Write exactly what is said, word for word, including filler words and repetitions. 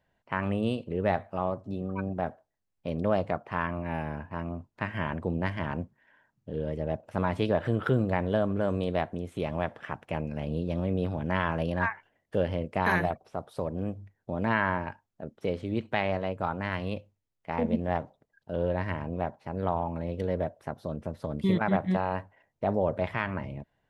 ทางนี้หรือแบบเรายิงแบบเห็นด้วยกับทางอ่าทางทหารกลุ่มทหารเออจะแบบสมาชิกแบบครึ่งครึ่งกันเริ่มเริ่มมีแบบมีเสียงแบบขัดกันอะไรอย่างนี้ยังไม่มีหัวหน้าอะไรอย่างนี้เนอะค่ะเกิดเหตุการณ์แบบค่ะสับสนหัวหน้าแบบเสียชีวิตไปอะไรก่อนหน้าอย่างนี้กลายเป็นแบบเออทหารแบบชั้นรองอะไรก็เลยแบบสับสนสับสนคิดอืมอืม ว่าแบบจะจะโหวตไปข้างไหนครับ